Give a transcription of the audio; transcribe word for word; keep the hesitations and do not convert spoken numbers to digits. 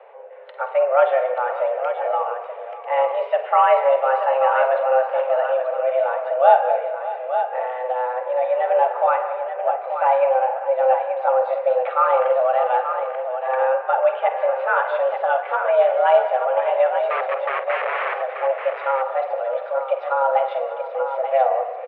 I think Roger inviting Roger along, and he surprised me by saying that I was one of the people that he would really like to work with. And uh, you know, you never know quite what to say. You know, you don't know if someone's just being kind or whatever. Um, but we kept in touch, and so a couple of years later, when I had the opportunity to do a guitar festival, it was called Guitar Legends in Seville.